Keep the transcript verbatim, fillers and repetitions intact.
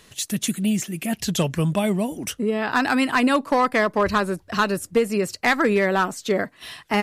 that you can easily get to Dublin by road. Yeah, and I mean, I know Cork Airport has its, had its busiest ever year last year. Um,